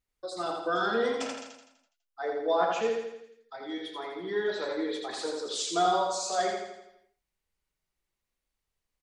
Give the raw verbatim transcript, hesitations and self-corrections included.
It's not burning. I watch it. I use my ears. I use my sense of smell, sight.